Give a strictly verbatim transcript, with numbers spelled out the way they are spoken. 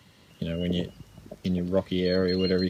you know, when you in your rocky area, whatever,